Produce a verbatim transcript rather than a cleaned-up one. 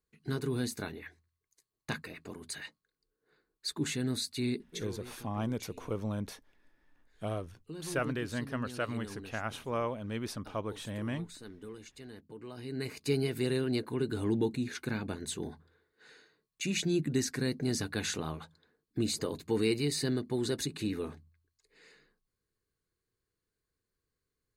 Na druhé straně také po ruce. Zkušenosti... There's a fine that's equivalent of seven days income or seven weeks of cash flow and maybe some public shaming. Jsem do leštěné podlahy nechtěně vyril několik hlubokých škrábanců. Číšník diskrétně zakašlal. Místo odpovědi jsem pouze přikývl.